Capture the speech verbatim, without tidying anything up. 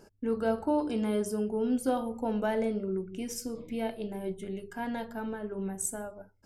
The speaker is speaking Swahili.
Lugha kuu inayozungumzwa huko Mbale ni Lugisu, pia inayojulikana kama Lumasaba.